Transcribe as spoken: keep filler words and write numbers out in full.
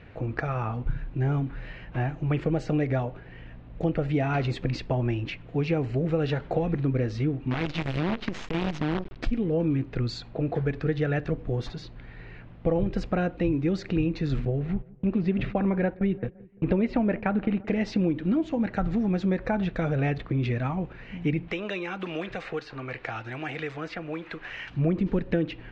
com carro, não, né? Uma informação legal, quanto a viagens principalmente, hoje a Volvo ela já cobre no Brasil mais de vinte e seis mil quilômetros com cobertura de eletropostos, prontas para atender os clientes Volvo, inclusive de forma gratuita. Então esse é um mercado que ele cresce muito, não só o mercado Volvo, mas o mercado de carro elétrico em geral, ele tem ganhado muita força no mercado, né? Uma relevância muito, muito importante.